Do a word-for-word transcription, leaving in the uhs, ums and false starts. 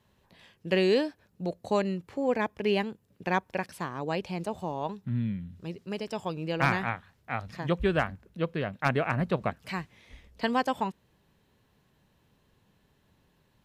หรือบุคคลผู้รับเลี้ยงรับรักษาไว้แทนเจ้าของไม่ไม่ได้เจ้าของอย่างเดียวแล้วนะยกตัวอย่างยกตัวอย่างเดี๋ยวอ่านให้จบก่อนค่ะท่านว่าเจ้าของ